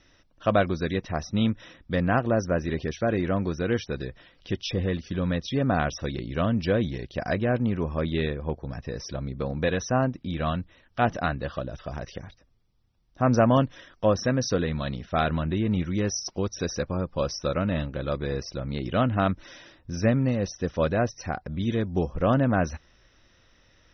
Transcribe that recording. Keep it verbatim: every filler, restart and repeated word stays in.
خبرگزاری تصنیم به نقل از وزیر کشور ایران گزارش داده که چهل کیلومتری مرزهای ایران جاییه که اگر نیروهای حکومت اسلامی به اون برسند ایران قطعاً دخالت خواهد کرد. همزمان قاسم سلیمانی فرمانده نیروی قدس سپاه پاسداران انقلاب اسلامی ایران هم ضمن استفاده از تعبیر بحران مذهبی